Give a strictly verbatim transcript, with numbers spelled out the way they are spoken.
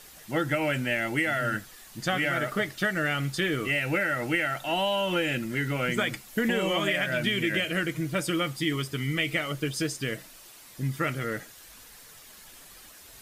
We're going there. We are. You're talking about are, a quick turnaround too. Yeah, we're we are all in. We're going. It's like, who knew all you had to do here. to get her to confess her love to you was to make out with her sister in front of her.